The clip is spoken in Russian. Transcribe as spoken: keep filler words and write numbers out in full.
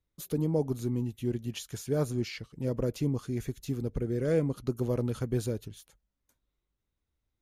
не могут заменить юридически связывающих, необратимых и эффективно проверяемых договорных обязательств.